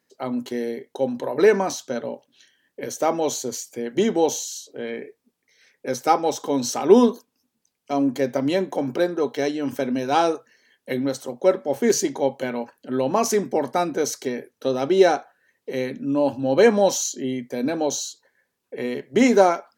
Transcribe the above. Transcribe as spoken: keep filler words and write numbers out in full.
aunque con problemas, pero estamos este, vivos, eh, estamos con salud, aunque también comprendo que hay enfermedad en nuestro cuerpo físico, pero lo más importante es que todavía eh, nos movemos y tenemos eh, vida